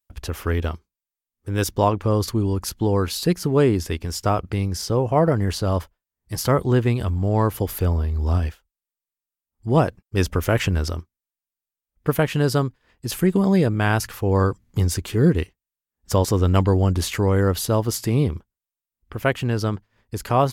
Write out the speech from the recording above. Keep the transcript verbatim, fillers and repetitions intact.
to freedom. In this blog post, we will explore six ways that you can stop being so hard on yourself and start living a more fulfilling life. What is perfectionism? Perfectionism is frequently a mask for insecurity. It's also the number one destroyer of self-esteem. Perfectionism is caused